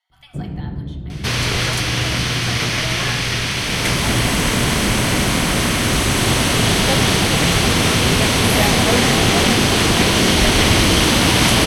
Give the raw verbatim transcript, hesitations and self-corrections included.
Things like that, which I